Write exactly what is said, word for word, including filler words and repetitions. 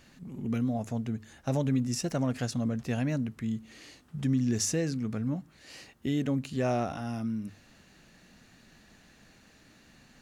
globalement avant, de, avant deux mille dix-sept, avant la création de la mobilité aérienne, depuis deux mille seize globalement. Et donc il y a un...